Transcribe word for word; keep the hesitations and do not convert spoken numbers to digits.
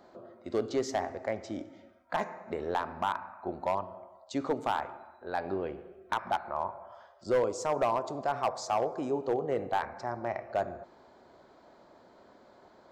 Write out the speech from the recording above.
thì Tuấn chia sẻ với các anh chị cách để làm bạn cùng con, chứ không phải là người áp đặt nó. Rồi sau đó chúng ta học sáu cái yếu tố nền tảng cha mẹ cần